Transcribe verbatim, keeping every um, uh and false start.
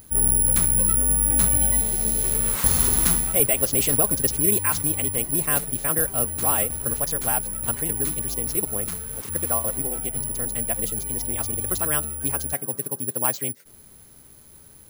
Hey, Bankless Nation, welcome to this community Ask Me Anything. We have the founder of Rye from Reflexer Labs um, created a really interesting stablecoin. It's a crypto dollar. We will get into the terms and definitions in this community Ask Me Anything. The first time around, we had some technical difficulty with the live stream.